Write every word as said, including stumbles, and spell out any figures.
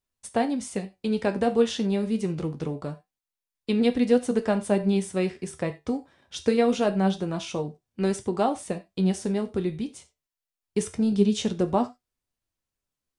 Станемся и никогда больше не увидим друг друга. И мне придется до конца дней своих искать ту, что я уже однажды нашел, но испугался и не сумел полюбить. Из книги Ричарда Бах